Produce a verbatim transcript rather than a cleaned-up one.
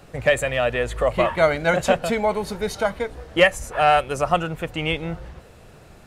in case any ideas crop Keep up. Keep going. There are two, two models of this jacket? Yes, uh, there's one hundred fifty newton